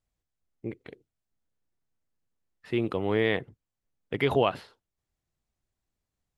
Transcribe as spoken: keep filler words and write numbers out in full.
Cinco, muy bien. ¿De qué jugás?